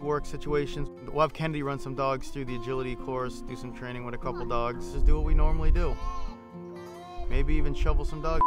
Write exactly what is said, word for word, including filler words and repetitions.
work situations. We'll have Kennedy run some dogs through the agility course, do some training with a couple dogs, just do what we normally do. Maybe even shovel some dogs.